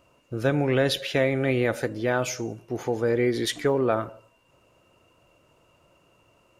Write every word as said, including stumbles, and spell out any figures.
Δε μου λες ποια είναι η αφεντιά σου, που φοβερίζεις κιόλα;